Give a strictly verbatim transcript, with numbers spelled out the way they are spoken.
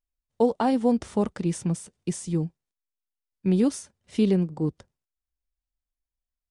All I want for Christmas is you. Muse, Feeling Good.